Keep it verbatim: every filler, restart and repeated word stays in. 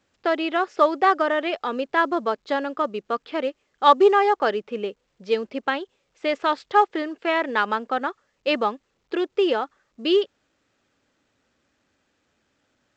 ସ୍ତରୀର ସୌଦାଗରରେ ଅମିତାଭ ବଚ୍ଚନଙ୍କ ବିପକ୍ଷରେ ଅଭିନୟ କରିଥିଲେ, ଯେଉଁଥିପାଇଁ ସେ ଷଷ୍ଠ ଫିଲ୍ମଫେୟାର ନାମାଙ୍କନ ଏବଂ ତୃତୀୟ ବି